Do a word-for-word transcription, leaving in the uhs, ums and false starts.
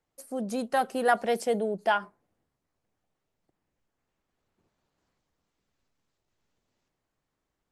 Sfuggito a chi l'ha preceduta.